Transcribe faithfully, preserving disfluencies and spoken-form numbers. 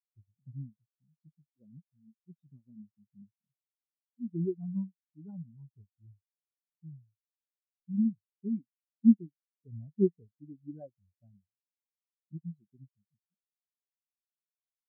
可是当你的孩子是完全不知道外面发生的事，一个月当中只让你用手机啊，对啊，嗯，所以那个本来对手机的依赖怎么办呢？一开始跟你讲不好，